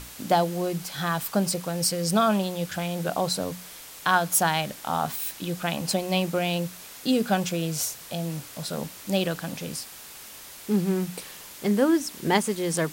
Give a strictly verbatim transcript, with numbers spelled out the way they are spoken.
that would have consequences not only in Ukraine but also outside of Ukraine, so in neighboring E U countries and also NATO countries. Mm-hmm. And those messages are